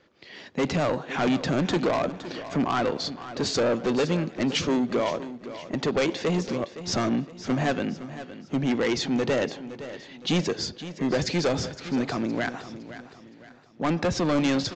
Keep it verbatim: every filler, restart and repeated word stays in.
They tell how you turn to God from idols to serve the living and true God, and to wait for his Son from heaven, whom he raised from the dead, Jesus, who rescues us from the coming wrath. First Thessalonians